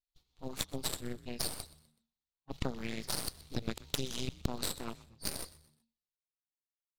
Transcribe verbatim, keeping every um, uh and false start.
Postal Service operates the McTighe Post Office.